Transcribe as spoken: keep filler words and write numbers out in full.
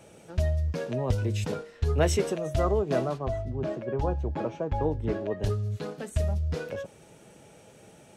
Ну, отлично. Носите на здоровье, она вас будет согревать и украшать долгие годы. Спасибо.